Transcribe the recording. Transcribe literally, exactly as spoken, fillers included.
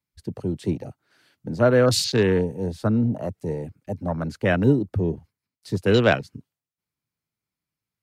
prioriteter. Men så er det også øh, sådan, at, øh, at når man skærer ned på tilstedeværelsen,